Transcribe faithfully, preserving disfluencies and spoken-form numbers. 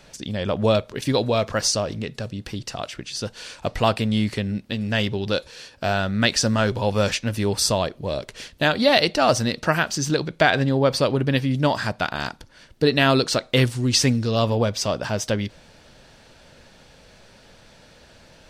you know, like Word, if you've got a WordPress site, you can get W P Touch, which is a, a plugin you can enable that um, makes a mobile version of your site work. Now, yeah, it does, and it perhaps is a little bit better than your website would have been if you'd not had that app. But it now looks like every single other website that has W P